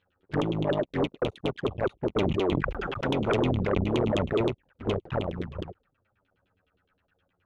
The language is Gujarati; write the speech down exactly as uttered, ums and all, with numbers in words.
અને ગરીબ દર્દીઓ માટે યથાવત